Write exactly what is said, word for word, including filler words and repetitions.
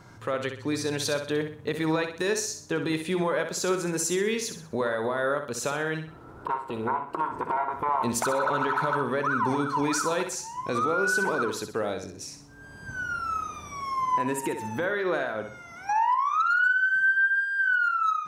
Project Police Interceptor. If you like this, there'll be a few more episodes in the series where I wire up a siren, install undercover red and blue police lights, as well as some other surprises. And this gets very loud.